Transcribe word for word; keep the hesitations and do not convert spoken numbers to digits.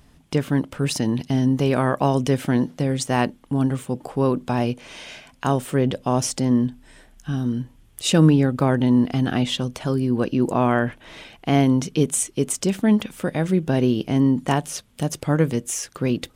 different person, and they are all different. There's that wonderful quote by Alfred Austin, um, "Show me your garden and I shall tell you what you are." And it's it's different for everybody, and that's that's part of its great